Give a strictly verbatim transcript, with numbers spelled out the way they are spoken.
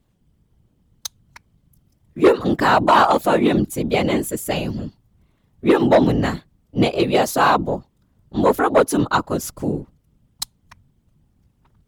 Wiem nkaabɔ a ɔfa wiem tebea ne nsesɛn ho. Wiem bɔ mu na, na ewia so abɔ. Mbɔfra bɔtum akɔ school.